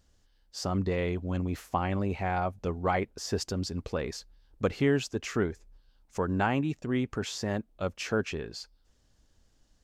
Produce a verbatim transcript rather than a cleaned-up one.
someday when we finally have the right systems in place. But here's the truth. For ninety-three percent of churches,